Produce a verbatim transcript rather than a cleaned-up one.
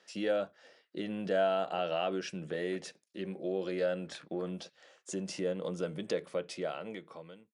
hier in der arabischen Welt, im Orient und sind hier in unserem Winterquartier angekommen.